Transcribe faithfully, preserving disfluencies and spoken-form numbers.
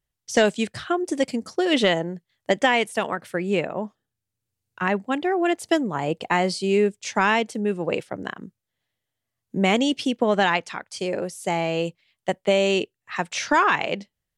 So if you've come to the conclusion that diets don't work for you, I wonder what it's been like as you've tried to move away from them. Many people that I talk to say that they have tried